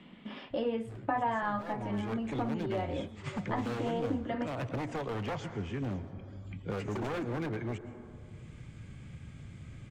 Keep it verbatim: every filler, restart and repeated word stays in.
Es para ocasiones muy familiares, así que simplemente...